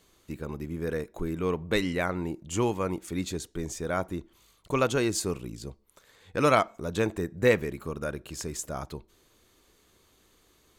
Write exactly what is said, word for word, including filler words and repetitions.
dicano di vivere quei loro begli anni, giovani, felici e spensierati, con la gioia e il sorriso. E allora la gente deve ricordare chi sei stato.